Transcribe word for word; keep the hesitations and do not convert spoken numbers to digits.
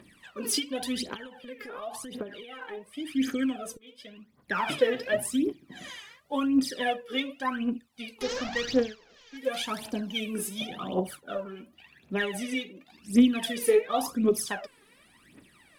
und zieht natürlich alle Blicke auf sich, weil er ein viel, viel schöneres Mädchen darstellt als sie und äh, bringt dann die, die komplette Schülerschaft dann gegen sie auf, ähm, weil sie, sie sie natürlich sehr ausgenutzt hat.